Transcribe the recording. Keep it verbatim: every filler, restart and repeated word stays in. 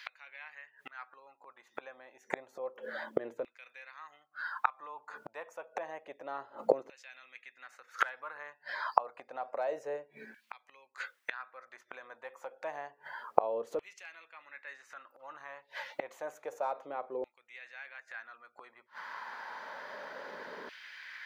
रखा गया है। मैं आप लोगों को डिस्प्ले में स्क्रीनशॉट मेंशन कर दे रहा हूं। आप लोग देख सकते हैं कितना कौन सा चैनल में कितना सब्सक्राइबर है और कितना प्राइस है। आप लोग यहाँ पर डिस्प्ले में देख सकते हैं और सभी चैनल का मोनेटाइजेशन ऑन है। एडसेंस के साथ में आप लोगों को दिया जाएगा। चैनल में कोई भी